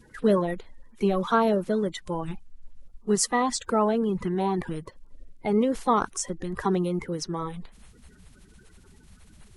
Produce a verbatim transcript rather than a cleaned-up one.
Willard, the Ohio village boy, was fast growing into manhood, and new thoughts had been coming into his mind.